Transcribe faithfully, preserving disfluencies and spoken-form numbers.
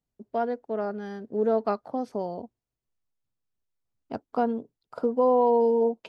못 받을 거라는 우려가 커서 약간 그거